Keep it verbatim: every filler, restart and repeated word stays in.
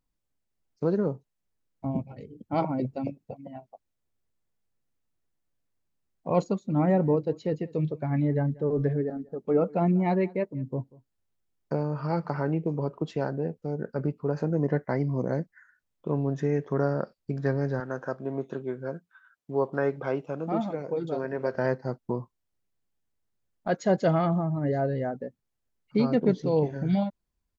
समझ रहे हो? हाँ भाई, हाँ हाँ, एकदम एकदम यार। और सब सुनाओ यार, बहुत अच्छी अच्छी तुम तो कहानियां जानते हो, उदय हो जानते हो। कोई और कहानी याद है क्या तुमको? अ, हाँ, कहानी तो बहुत कुछ याद है, पर अभी थोड़ा सा ना मेरा टाइम हो रहा है। तो मुझे थोड़ा एक जगह जाना था अपने मित्र के घर। वो अपना एक भाई था ना हाँ हाँ, दूसरा, कोई जो बात मैंने नहीं। बताया था आपको। अच्छा अच्छा, हाँ हाँ हाँ, याद है याद है। ठीक हाँ, है तो फिर उसी के तो यहाँ। घूमो।